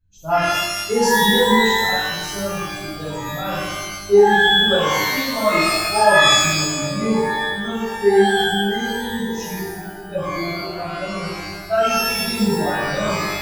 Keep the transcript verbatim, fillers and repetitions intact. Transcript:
Está? Esse mesmo Estado, santos e demais, ele doente. E nós, pobres e humildes, não temos nenhum tipo de vergonha. Daí pedimos a